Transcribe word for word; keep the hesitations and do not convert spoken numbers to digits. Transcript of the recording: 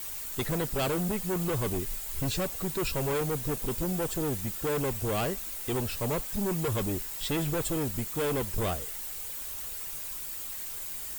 এখানে প্রারম্ভিক মূল্য হবে হিসাবকৃত সময়ের মধ্যে প্রথম বছরের বিক্রয়লব্ধ আয় এবং সমাপ্তি মূল্য হবে শেষ বছরের বিক্রয়লব্ধ আয়।